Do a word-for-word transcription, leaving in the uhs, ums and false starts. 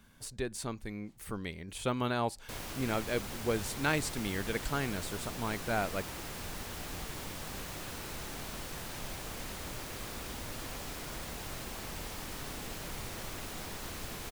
did something for me, and someone else, you know, was nice to me or did a kindness or something like that, like,